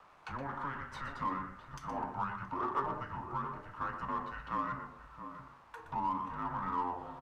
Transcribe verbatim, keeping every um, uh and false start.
You don't want to crank it too tight. You don't want to break it, but I don't think it would break if you cranked it out too tight. But you never know.